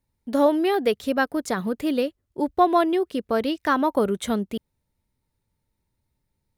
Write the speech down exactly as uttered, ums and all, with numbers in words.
ଧୌମ୍ୟ ଦେଖିବାକୁ ଚାହୁଁଥିଲେ ଉପମନ୍ୟୁ କିପରି କାମ କରୁଛନ୍ତି ।